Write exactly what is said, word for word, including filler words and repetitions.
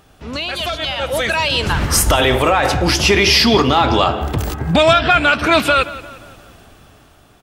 Нынешняя Украина. Стали врать уж чересчур нагло. Балаган открылся.